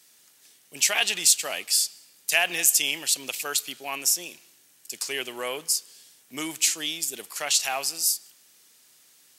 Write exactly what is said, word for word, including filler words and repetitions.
When tragedy strikes, Tad and his team are some of the first people on the scene to clear the roads, move trees that have crushed houses,